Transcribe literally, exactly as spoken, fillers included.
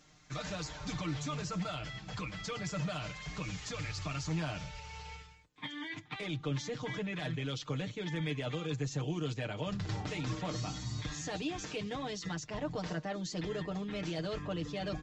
Bajas de Colchones Aznar. Colchones Aznar. Colchones para soñar. El Consejo General de los Colegios de Mediadores de Seguros de Aragón te informa. ¿Sabías que no es más caro contratar un seguro con un mediador colegiado